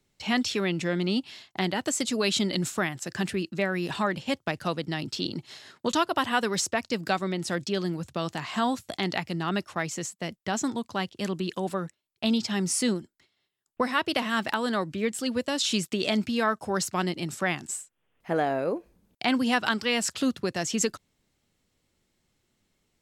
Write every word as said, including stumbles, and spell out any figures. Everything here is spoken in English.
and here in Germany, and at the situation in France, a country very hard hit by covid nineteen. We'll talk about how the respective governments are dealing with both a health and economic crisis that doesn't look like it'll be over anytime soon. We're happy to have Eleanor Beardsley with us. She's the N P R correspondent in France. Hello. And we have Andreas Kluth with us. He's a